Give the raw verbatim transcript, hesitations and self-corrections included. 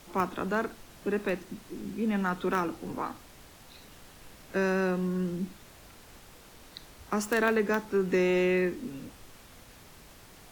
patra, dar, repet, vine natural cumva. Asta era legat de